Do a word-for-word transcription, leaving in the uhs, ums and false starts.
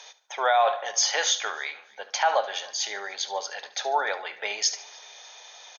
Throughout its history, the television series was editorially based